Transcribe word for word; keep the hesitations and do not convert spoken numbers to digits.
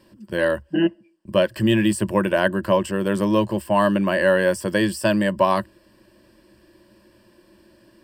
there. Mm-hmm. But community-supported agriculture. There's a local farm in my area, so they send me a box